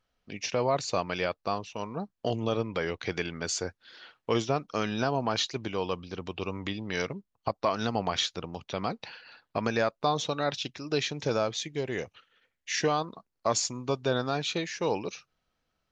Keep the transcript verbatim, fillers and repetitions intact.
Hücre varsa ameliyattan sonra onların da yok edilmesi. O yüzden önlem amaçlı bile olabilir bu durum, bilmiyorum. Hatta önlem amaçlıdır muhtemel. Ameliyattan sonra her şekilde ışın tedavisi görüyor. Şu an aslında denenen şey şu olur.